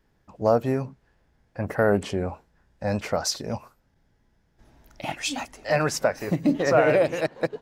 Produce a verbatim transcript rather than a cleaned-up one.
love you, encourage you, and trust you. And respect you. And respect you. Sorry.